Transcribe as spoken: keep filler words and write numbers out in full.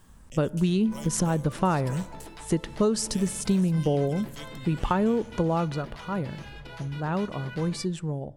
But we, beside the fire, sit close to the steaming bowl. We pile the logs up higher, and loud our voices roll.